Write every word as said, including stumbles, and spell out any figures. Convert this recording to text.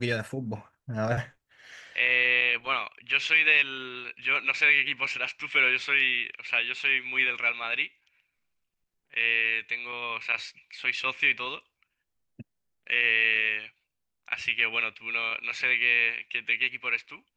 poquillo de fútbol. A ver. Eh, bueno, yo soy del... Yo no sé de qué equipo serás tú, pero yo soy... O sea, yo soy muy del Real Madrid. Eh, tengo... O sea, s- soy socio y todo. Eh, así que bueno, tú no, no sé de qué, qué- de qué equipo eres tú.